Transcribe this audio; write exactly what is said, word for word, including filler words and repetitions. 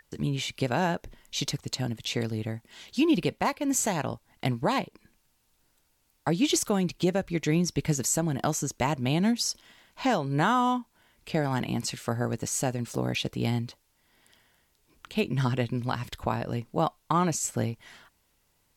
Doesn't mean you should give up. She took the tone of a cheerleader. You need to get back in the saddle and write. Are you just going to give up your dreams because of someone else's bad manners? Hell no, Caroline answered for her with a southern flourish at the end. Kate nodded and laughed quietly. Well, honestly,